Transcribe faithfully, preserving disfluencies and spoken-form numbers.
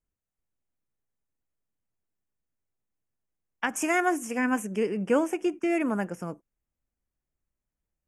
あ、違います、違います。ぎょ業績っていうよりもなんかその、